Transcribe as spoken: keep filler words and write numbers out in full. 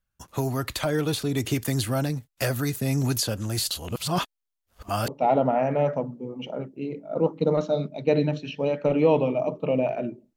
who work tirelessly to keep things running, everything would suddenly slow down. تعالى معانا، طب مش عارف ايه، اروح كده مثلا اجري نفسي شويه كرياضه لا اكتر ولا اقل.